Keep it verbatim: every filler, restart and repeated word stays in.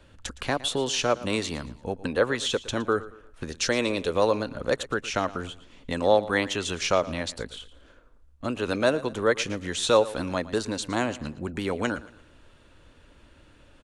Capsules Shopnasium, opened every September for the training and development of expert shoppers in all branches of Shopnastics. Under the medical direction of yourself and my business management would be a winner.